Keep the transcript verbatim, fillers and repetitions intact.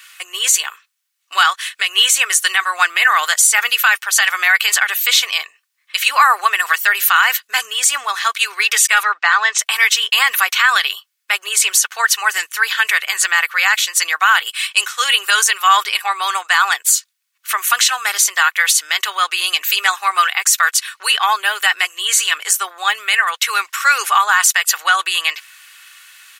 Magnesium. Well, magnesium is the number one mineral that seventy-five percent of Americans are deficient in. If you are a woman over thirty-five, magnesium will help you rediscover balance, energy, and vitality. Magnesium supports more than three hundred enzymatic reactions in your body, including those involved in hormonal balance. From functional medicine doctors to mental well-being and female hormone experts, we all know that magnesium is the one mineral to improve all aspects of well-being and...